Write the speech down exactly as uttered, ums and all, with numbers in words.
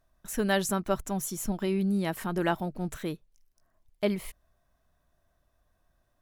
personnages importants s'y sont réunis afin de la rencontrer. Elle